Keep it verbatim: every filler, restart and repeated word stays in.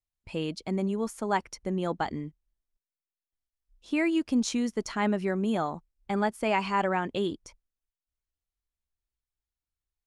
page, and then you will select the meal button. Here you can choose the time of your meal, and let's say I had around eight.